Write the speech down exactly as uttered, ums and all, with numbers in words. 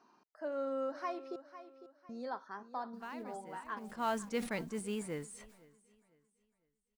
คือให้พี่ให้พี่นี้เหรอคะตอนกี่โมงแล้ว Viruses can cause different diseases